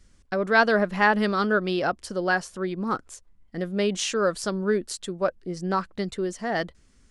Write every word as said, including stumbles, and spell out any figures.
I would rather have had him under me up to the last three months, and have made sure of some roots to what is knocked into his head.